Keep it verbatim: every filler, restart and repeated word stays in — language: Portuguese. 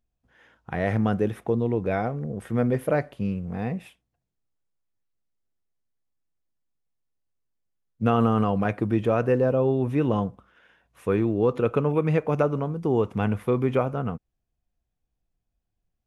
Aí a irmã dele ficou no lugar. O filme é meio fraquinho, mas. Não, não, não. O Michael B. Jordan ele era o vilão. Foi o outro. É que eu não vou me recordar do nome do outro, mas não foi o B. Jordan, não.